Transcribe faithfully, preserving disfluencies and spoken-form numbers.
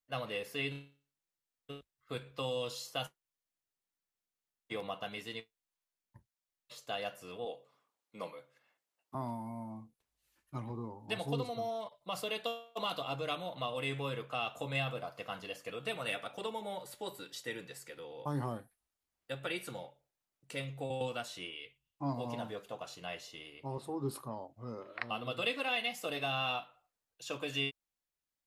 なので、水道沸騰した水をまた水にしたやつを飲む。ああ、なるほど。でも子供も、まあそれと、まああと油も、まあオリーブオイルか米油って感じですけど、でもね、やっぱ子供もスポーツしてるんですけど、はいはい。やっぱりいつも健康だし、大きな病気とかしないし、ああ、そうですか。あの、まあどれぐらいね、それが食事